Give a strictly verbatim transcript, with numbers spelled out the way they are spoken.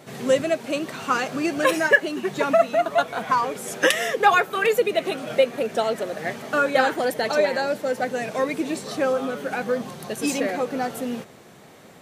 live in a pink hut. We could live in that pink jumpy house. No, our floaties would be the pink, big pink dogs over there. Oh yeah. That would float us back to oh, land. Oh yeah, that would float us back to land. Or we could just chill and live forever, this eating coconuts and